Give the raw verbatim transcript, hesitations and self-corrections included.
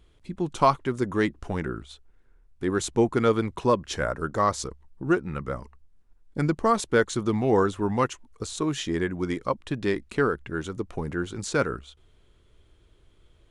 People talked of the great pointers. They were spoken of in club chat or gossip, written about. And the prospects of the moors were much associated with the up-to-date characters of the pointers and setters.